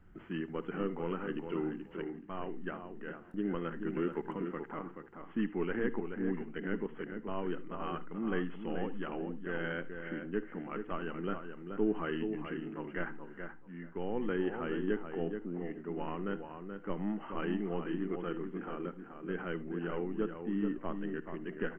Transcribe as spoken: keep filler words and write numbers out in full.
事業或者香港咧係做承包人嘅，英文咧係叫做一個 contractor。視乎你係一個僱員定係一個承包人啊，咁你所有嘅權益同埋責任咧都係完全唔同嘅。如果你係一個僱員嘅話咧，咁喺我哋呢個制度之下咧，你係會有一啲法定嘅權益嘅。